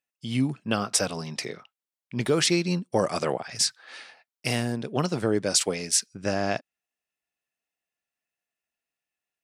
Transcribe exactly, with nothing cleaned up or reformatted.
you not settling to, negotiating or otherwise. And one of the very best ways that